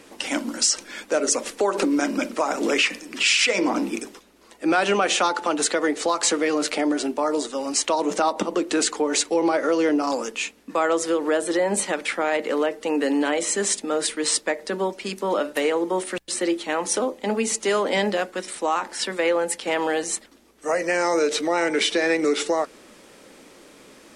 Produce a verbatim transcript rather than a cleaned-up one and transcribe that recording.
Cameras. That is a Fourth Amendment violation, and shame on you. Imagine my shock upon discovering flock surveillance cameras in Bartlesville installed without public discourse or my earlier knowledge. Bartlesville residents have tried electing the nicest, most respectable people available for city council, and we still end up with flock surveillance cameras. Right now, it's my understanding those flock